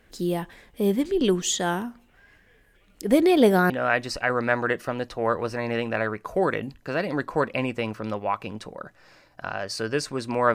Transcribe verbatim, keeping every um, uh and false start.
Ε, δεν μιλούσα. Δεν έλεγα. You know, I just I remembered it from the tour. It wasn't anything that I recorded because I didn't record anything from the walking tour. Uh, so this was more of